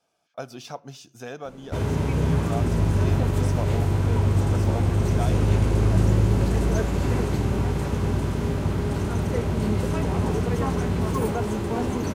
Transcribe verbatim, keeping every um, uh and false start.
Also, ich habe mich selber nie als Videograf gesehen und das war auch das war auch wirklich eine Eingebung.